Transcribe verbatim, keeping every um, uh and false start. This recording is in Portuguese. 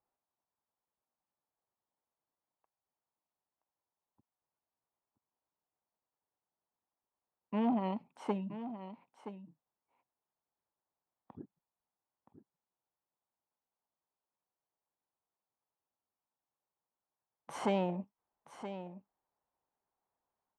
Uhum, sim. Uhum, sim. Sim, sim.